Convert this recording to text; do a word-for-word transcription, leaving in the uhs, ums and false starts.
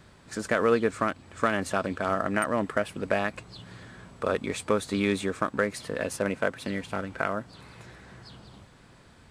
It's got really good front front end stopping power. I'm not real impressed with the back, but you're supposed to use your front brakes to as seventy-five percent of your stopping power.